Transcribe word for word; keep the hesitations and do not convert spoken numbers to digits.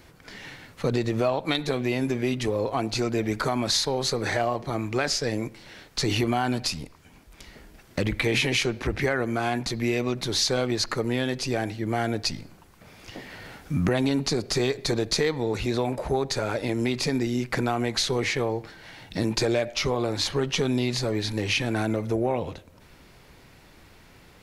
for the development of the individual until they become a source of help and blessing to humanity. Education should prepare a man to be able to serve his community and humanity, bringing to, to the table his own quota in meeting the economic, social, intellectual, and spiritual needs of his nation and of the world.